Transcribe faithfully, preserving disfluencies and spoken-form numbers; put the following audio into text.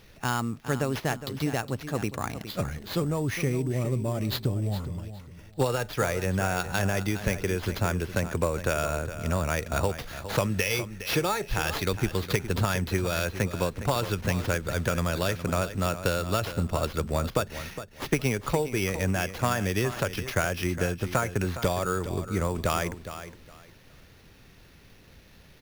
um, for those that do that with Kobe Bryant. All right, so no shade while the body's still warm, Mike. Well, that's right, and uh, and I do think it is a time to think about, uh, you know, and I, I hope someday, should I pass, you know, people take the time to uh, think about the positive things I've, I've done in my life and not, not the less than positive ones. But speaking of Kobe in that time, it is such a tragedy, the, the fact that his daughter, you know, died